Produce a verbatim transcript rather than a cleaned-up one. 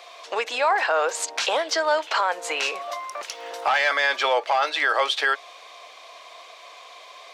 with your host, Angelo Ponzi. I am Angelo Ponzi, your host here.